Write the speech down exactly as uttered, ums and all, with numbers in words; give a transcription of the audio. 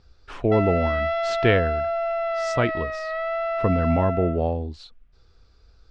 forlorn, stared, sightless, from their marble walls.